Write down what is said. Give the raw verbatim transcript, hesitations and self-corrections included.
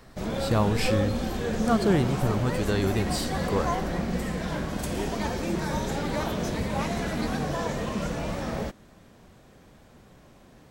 消失。听到这里，你可能会觉得有点奇怪。